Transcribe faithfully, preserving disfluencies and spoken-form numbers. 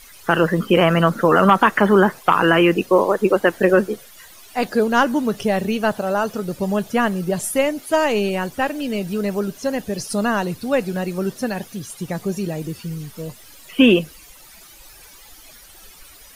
farlo sentire meno solo, è una pacca sulla spalla, io dico, dico sempre così. Ecco, è un album che arriva tra l'altro dopo molti anni di assenza e al termine di un'evoluzione personale tua e di una rivoluzione artistica, così l'hai definito. Sì.